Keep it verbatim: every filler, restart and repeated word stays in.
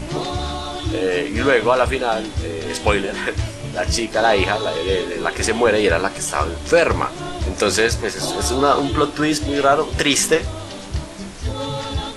Eh, y luego a la final, eh, spoiler, la chica, la hija, la, la que se muere y era la que estaba enferma. Entonces pues es, es una, un plot twist muy raro, triste.